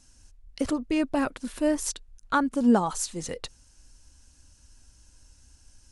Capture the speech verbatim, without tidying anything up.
It'll be about the first and the last visit.